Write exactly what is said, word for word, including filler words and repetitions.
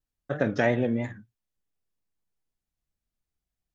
น่าสนใจเรื่องเนี้ย